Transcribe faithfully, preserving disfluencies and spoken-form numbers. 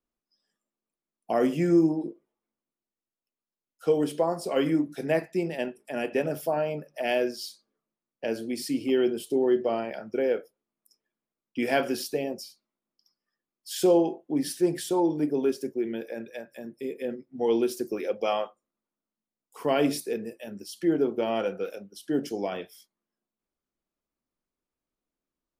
Are you co-responsible? Are you connecting and, and identifying as, as we see here in the story by Andreev? Do you have this stance? So we think so legalistically and, and, and, and moralistically about Christ and, and the Spirit of God and the, and the spiritual life.